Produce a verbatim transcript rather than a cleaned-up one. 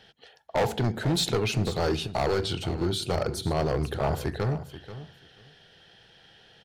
Auf dem künstlerischen Bereich arbeitete Rösler als Maler und Grafiker.